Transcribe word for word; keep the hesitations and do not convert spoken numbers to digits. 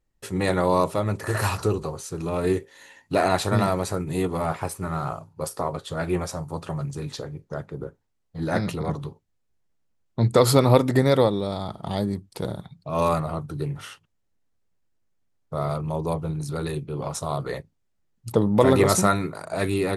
في المية لو هو فاهم انت كده كده هترضى، بس اللي هو ايه، لا انا عشان انا امم. مثلا ايه بقى حاسس ان انا بستعبط شويه، اجي مثلا فتره ما انزلش، اجي بتاع كده. الاكل امم. برضو. انت اصلا هارد جينير ولا عادي بتاع؟ اه انا هارد جيمر، فالموضوع بالنسبه لي بيبقى صعب يعني. انت بتبلك فاجي اصلا؟ مثلا اجي